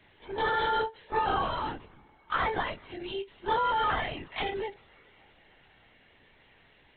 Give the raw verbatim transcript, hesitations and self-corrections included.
Slime frog. I like to eat slime and